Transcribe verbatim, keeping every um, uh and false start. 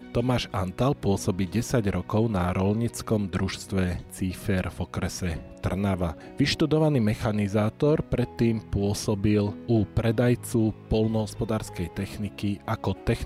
Tomáš Antal pôsobí desať rokov na roľníckom družstve Cífer v okrese Trnava. Vyštudovaný mechanizátor predtým pôsobil u predajcu poľnohospodárskej techniky ako technický